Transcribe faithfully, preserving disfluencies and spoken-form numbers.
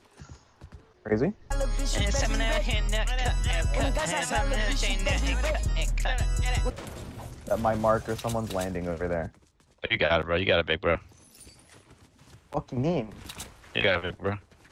Crazy. That might mark or someone's landing over there. You got it, bro. You got it, big bro. What do you mean? You got it, big bro.